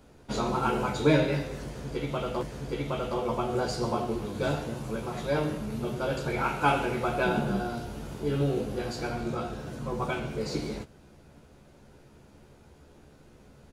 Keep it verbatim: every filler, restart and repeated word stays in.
Samaan Maxwell ya. Jadi pada tahun jadi pada tahun delapan belas delapan puluh tiga ya, oleh Maxwell kita lihat sebagai akar daripada uh, ilmu yang sekarang juga merupakan basic ya.